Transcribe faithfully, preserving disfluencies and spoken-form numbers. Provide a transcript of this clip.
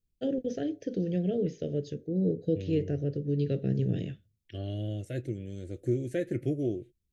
따로 사이트도 운영을 하고 있어가지고 음, 거기에다가도 문의가 많이 와요. 아, 사이트를 운영해서 그 사이트를 보고